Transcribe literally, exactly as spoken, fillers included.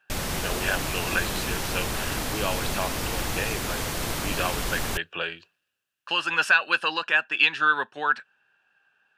You know, we have a little relationship, so we always talk during the game. Like, he's always making big plays. Closing this out with a look at the injury report.